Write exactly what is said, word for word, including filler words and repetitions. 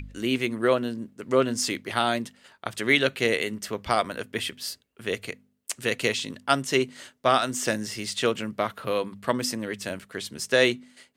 leaving Ronan, the Ronan suit behind. After relocating to apartment of Bishop's vaca- vacation auntie, Barton sends his children back home, promising the return for Christmas Day.